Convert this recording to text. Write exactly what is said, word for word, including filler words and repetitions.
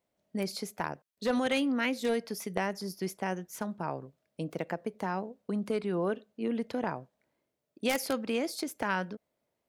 neste estado. Já morei em mais de oito cidades do estado de São Paulo, entre a capital, o interior e o litoral. E é sobre este estado